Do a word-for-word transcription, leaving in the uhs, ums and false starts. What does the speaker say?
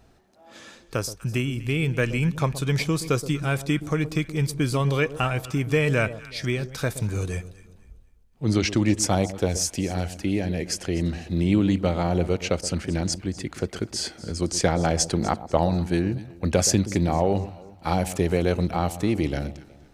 Das D I W in Berlin kommt zu dem Schluss, dass die AfD-Politik insbesondere AfD-Wähler schwer treffen würde. Unsere Studie zeigt, dass die AfD eine extrem neoliberale Wirtschafts- und Finanzpolitik vertritt, Sozialleistungen abbauen will. Und das sind genau AfD-Wählerinnen und AfD-Wähler.